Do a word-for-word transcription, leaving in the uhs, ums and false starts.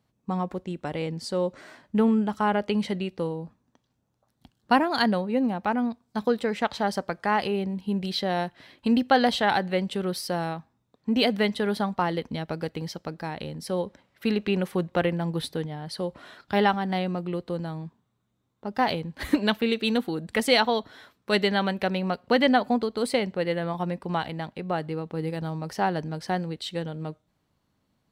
mga puti pa rin. So, nung nakarating siya dito, parang ano, yun nga, parang na-culture shock siya sa pagkain, hindi siya, hindi pala siya adventurous sa, hindi adventurous ang palate niya pagdating sa pagkain. So, Filipino food pa rin ang gusto niya. So, kailangan na yung magluto ng pagkain, ng Filipino food. Kasi ako, pwede naman kaming, mag, pwede na, kung tutusin, pwede naman kaming kumain ng iba, di ba? Pwede ka naman mag-salad, mag-sandwich, ganun, mag